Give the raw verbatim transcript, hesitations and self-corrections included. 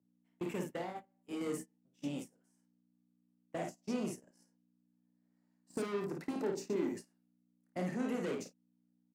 because that is Jesus. That's Jesus. So the people choose. And who do they choose?